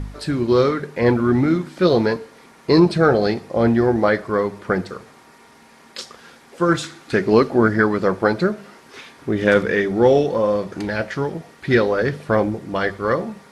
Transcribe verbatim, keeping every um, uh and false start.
to load and remove filament internally on your micro printer. First, take a look. We're here with our printer. We have a roll of natural P L A from Micro.